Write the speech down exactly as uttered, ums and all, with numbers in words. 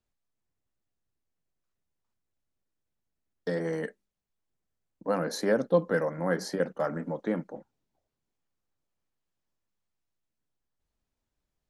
Eh, bueno, es cierto, pero no es cierto al mismo tiempo.